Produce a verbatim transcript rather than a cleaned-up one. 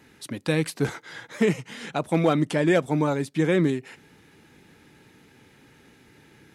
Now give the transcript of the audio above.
C'est mes textes. Apprends-moi à me caler, apprends-moi à respirer, mais...